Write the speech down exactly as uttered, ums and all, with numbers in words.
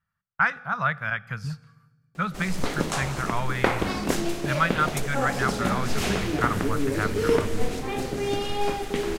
I, I like that, because yeah. those basic troop things are always, they might not be good right now, but they're always something you kind of want to have in your room.